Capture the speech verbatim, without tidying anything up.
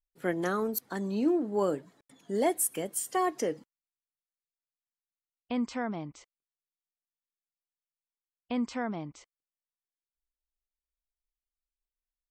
pronounce a new word. Let's get started. Interment. Interment.